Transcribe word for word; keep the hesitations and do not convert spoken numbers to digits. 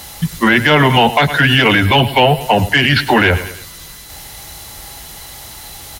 Il peut également accueillir les enfants en périscolaire.